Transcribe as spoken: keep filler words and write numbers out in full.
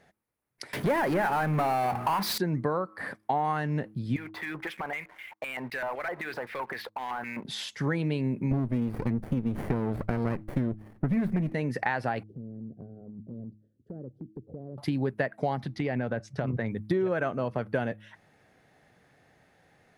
Yeah, yeah, I'm uh, Austin Burke on YouTube, just my name. And uh, what I do is I focus on streaming movies and T V shows. I like to review as many things as I can um, and try to keep the quality with that quantity. I know that's a tough thing to do. I don't know if I've done it